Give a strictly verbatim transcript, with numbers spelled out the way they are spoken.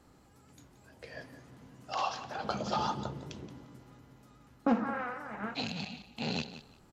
Okay. Oh, I've got that.